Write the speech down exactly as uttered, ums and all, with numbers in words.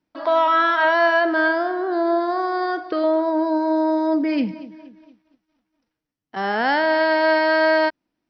آمنتم به